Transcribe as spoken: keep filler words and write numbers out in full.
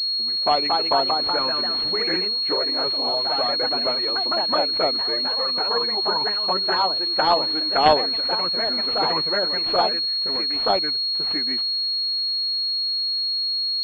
We'll be fighting, fighting to find ourselves in Sweden, joining us alongside everybody else on the Sweden side of things. Earning over one thousand dollars. The North American side, North American side, we're excited to see these